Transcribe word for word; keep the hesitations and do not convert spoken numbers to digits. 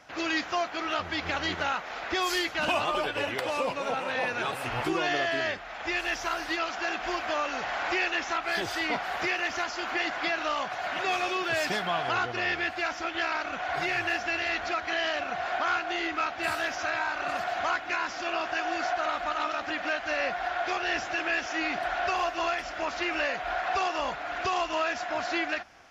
Culizó con una picadita que ubica el balón en el fondo de la red. Culé, tienes al dios del fútbol, tienes a Messi, tienes a su pie izquierdo. No lo dudes, atrévete a soñar, tienes derecho a creer, anímate a desear. ¿Acaso no te gusta la palabra triplete? Con este Messi todo es posible, todo, todo es posible.